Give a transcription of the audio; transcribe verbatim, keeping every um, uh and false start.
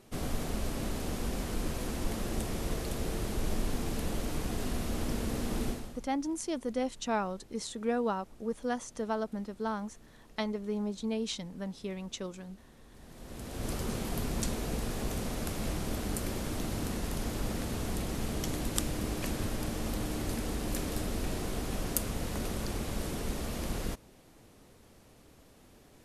The tendency of the deaf child is to grow up with less development of lungs and of the imagination than hearing children.